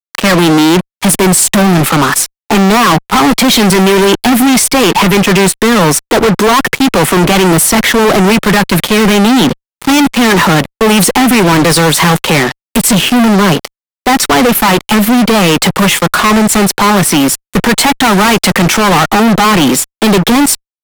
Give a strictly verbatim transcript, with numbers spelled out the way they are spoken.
care we need has been stolen from us. And now, politicians in nearly every state have introduced bills that would block people from getting the sexual and reproductive care they need. Planned Parenthood believes everyone deserves health care. It's a human right. That's why they fight every day to push for common-sense policies that protect our right to control our own bodies and against